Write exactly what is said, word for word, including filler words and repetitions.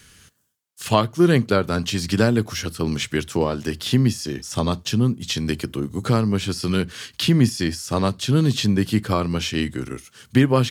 Farklı renklerden çizgilerle kuşatılmış bir tuvalde kimisi sanatçının içindeki duygu karmaşasını, kimisi sanatçının içindeki karmaşayı görür. Bir başka